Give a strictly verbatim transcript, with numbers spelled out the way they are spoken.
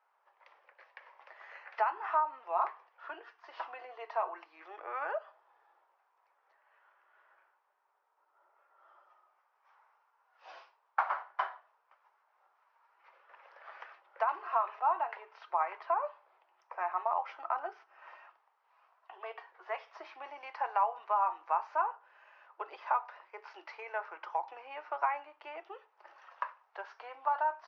Dann haben wir fünfzig Milliliter Olivenöl. Dann haben wir, dann geht es weiter, da haben wir auch schon alles, mit sechzig Milliliter lauwarmem Wasser. Und ich habe jetzt einen Teelöffel Trockenhefe reingegeben. Das geben wir dazu.